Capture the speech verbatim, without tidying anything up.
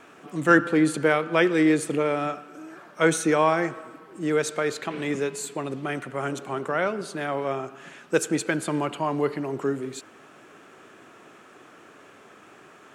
I'm very pleased about lately is that uh, O C I, U S-based company that's one of the main proponents behind Grails, now uh, lets me spend some of my time working on Groovies.